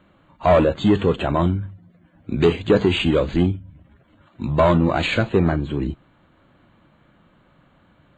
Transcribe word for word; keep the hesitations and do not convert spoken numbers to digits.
حالتی ترکمان، بهجت شیرازی، بانو اشرف منظوری.